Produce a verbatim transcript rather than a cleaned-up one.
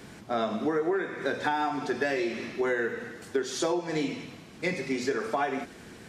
Um, we're, we're at a time today where there's so many entities that are fighting.